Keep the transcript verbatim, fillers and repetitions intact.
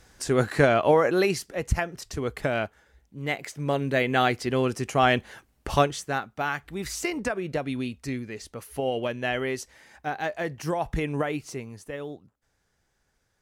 to occur, or at least attempt to occur next Monday night in order to try and punch that back. We've seen W W E do this before when there is a, a, a drop in ratings. They'll